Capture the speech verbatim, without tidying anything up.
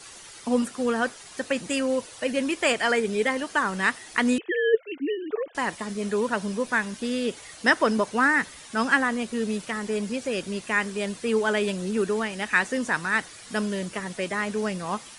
โฮมสคูลแล้วจะไปติวไปเรียนพิเศษอะไรอย่างนี้ได้หรือเปล่านะอันนี้แบบการเรียนรู้ค่ะคุณผู้ฟังที่แม่ฝนบอกว่าน้องอารันเนี่ยคือมีการเรียนพิเศษมีการเรียนติวอะไรอย่างนี้อยู่ด้วยนะคะซึ่งสามารถดำเนินการไปได้ด้วยเนาะ